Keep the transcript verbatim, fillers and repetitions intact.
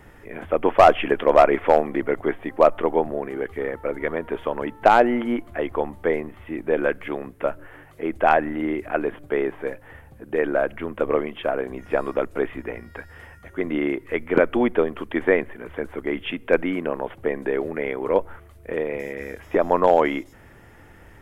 È stato facile trovare i fondi per questi quattro comuni, perché praticamente sono i tagli ai compensi della giunta e i tagli alle spese della giunta provinciale, iniziando dal presidente. E quindi è gratuito in tutti i sensi, nel senso che il cittadino non spende un euro, eh, siamo noi